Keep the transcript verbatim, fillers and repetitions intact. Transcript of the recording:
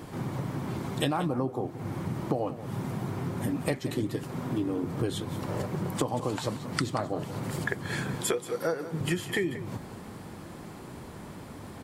And I'm a local, born and educated, you know, person. So Hong Kong is, some, is my home. Okay. So uh, just to